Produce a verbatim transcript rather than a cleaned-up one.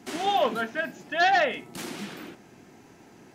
Wolves, I said stay!